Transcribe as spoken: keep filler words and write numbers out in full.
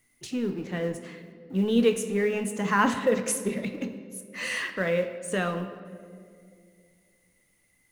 too, because you need experience to have experience, right? So